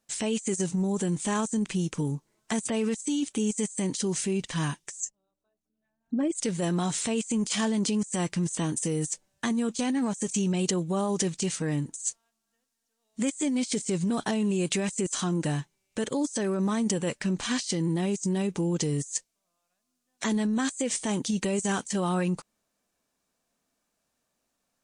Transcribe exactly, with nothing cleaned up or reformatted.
faces of more than one thousand people as they received these essential food packs. Most of them are facing challenging circumstances, and your generosity made a world of difference. This initiative not only addresses hunger, but also a reminder that compassion knows no borders. And a massive thank you goes out to our incredible